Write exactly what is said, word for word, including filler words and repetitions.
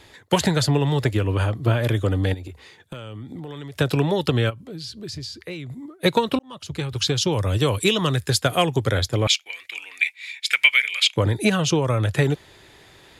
Postin kanssa mulla on muutenkin ollut vähän, vähän erikoinen meininki. Ähm, mulla on nimittäin tullut muutamia, siis ei, eikö on tullut maksukehotuksia suoraan, joo. Ilman, että sitä alkuperäistä laskua on tullut, niin sitä paperilaskua, niin ihan suoraan, että hei nyt